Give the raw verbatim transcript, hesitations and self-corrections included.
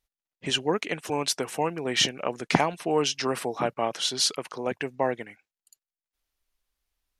His work influenced the formulation of the Calmfors-Driffill hypothesis of collective bargaining.